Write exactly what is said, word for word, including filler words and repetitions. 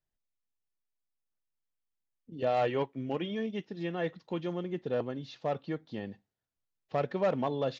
Ya yok, Mourinho'yu getireceğine Aykut Kocaman'ı getir abi. Hani hiç farkı yok ki yani. Farkı var mı Allah